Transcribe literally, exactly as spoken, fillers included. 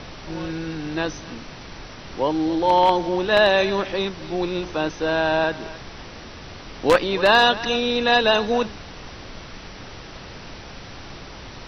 النسل والله لا يحب الفساد. وإذا قيل له